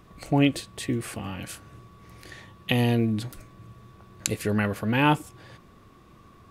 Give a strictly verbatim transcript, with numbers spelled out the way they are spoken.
zero point two five. And if you remember from math,